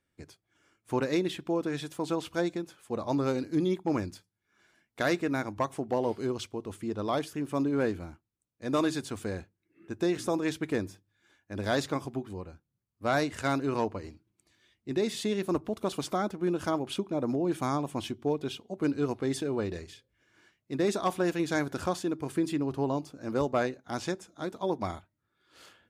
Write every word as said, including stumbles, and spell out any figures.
Voor de ene supporter is het vanzelfsprekend, voor de andere een uniek moment. Kijken naar een bak vol ballen op Eurosport of via de livestream van de UEFA. En dan is het zover. De tegenstander is bekend en de reis kan geboekt worden. Wij gaan Europa in. In deze serie van de podcast van Staantribune gaan we op zoek naar de mooie verhalen van supporters op hun Europese away days. In deze aflevering zijn we te gast in de provincie Noord-Holland en wel bij A Z uit Alkmaar.